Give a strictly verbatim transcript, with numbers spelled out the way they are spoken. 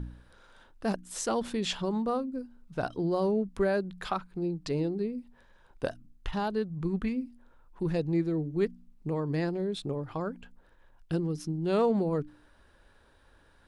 That selfish humbug, that low-bred cockney dandy, that padded booby who had neither wit nor manners nor heart, and was no more